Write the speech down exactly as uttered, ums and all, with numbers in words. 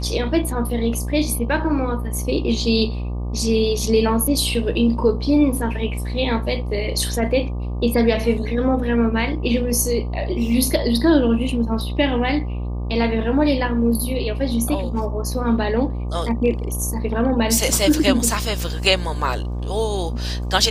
j'ai- en fait, sans faire exprès, je sais pas comment ça se fait. J'ai, j'ai, je l'ai lancé sur une copine sans faire exprès, en fait, euh, sur sa tête. Et ça lui a fait vraiment, vraiment mal. Et je me suis, euh, jusqu'à jusqu'à aujourd'hui, je me sens super mal. Elle avait vraiment les larmes aux yeux. Et en fait, je sais que Oh, quand on reçoit un ballon, ça oh, fait, ça fait vraiment mal. c'est c'est vraiment, ça fait vraiment mal. Oh, quand